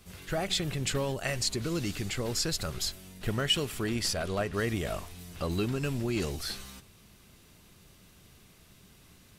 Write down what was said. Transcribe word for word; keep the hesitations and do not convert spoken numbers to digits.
traction control and stability control systems, commercial-free satellite radio, aluminum wheels.